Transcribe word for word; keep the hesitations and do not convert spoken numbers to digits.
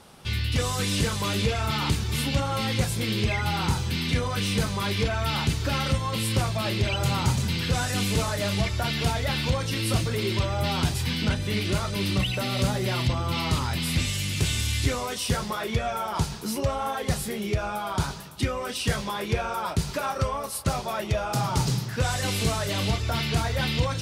Теща моя, злая свинья, теща моя, коровстовая, харя злая, вот такая, хочется плевать, нафига нужна вторая мать? Теща моя, злая свинья, теща моя, коровстовая, харя злая, вот такая, хочется